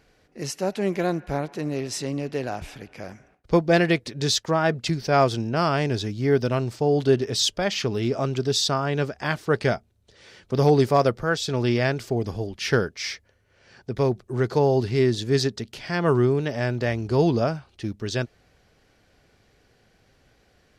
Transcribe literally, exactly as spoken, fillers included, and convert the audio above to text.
È stato in gran parte nel segno dell'Africa. Pope Benedict described two thousand nine as a year that unfolded especially under the sign of Africa, for the Holy Father personally and for the whole Church. The Pope recalled his visit to Cameroon and Angola to present